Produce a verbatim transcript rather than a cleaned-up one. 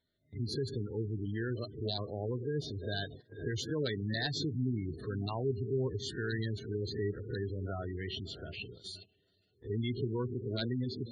consistent over the years throughout all of this is that there's still a massive need for knowledgeable, experienced real estate appraisal and valuation specialists. They need to work with the lending institutions